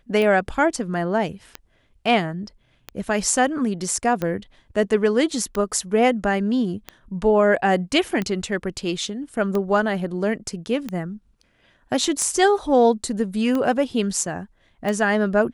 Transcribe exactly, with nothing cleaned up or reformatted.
They are a part of my life, and if I suddenly discovered that the religious books read by me bore a different interpretation from the one I had learnt to give them, I should still hold to the view of ahimsa, as I am about